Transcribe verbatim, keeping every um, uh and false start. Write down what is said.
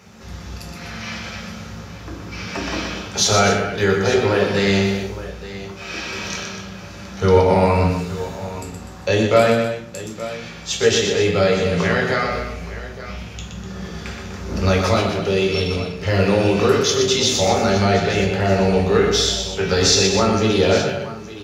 So there are people out there who are on eBay, especially eBay in America, and they claim to be in paranormal groups, which is fine, they may be in paranormal groups, but they see one video